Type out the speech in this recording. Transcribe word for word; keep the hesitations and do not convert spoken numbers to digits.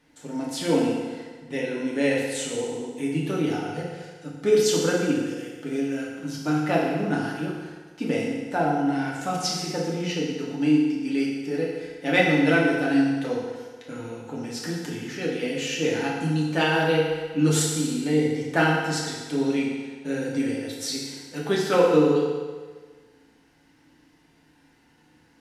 formazioni dell'universo editoriale, per sopravvivere, per sbarcare il lunario, diventa una falsificatrice di documenti, di lettere, e avendo un grande talento eh, come scrittrice riesce a imitare lo stile di tanti scrittori eh, diversi. Eh, questo eh,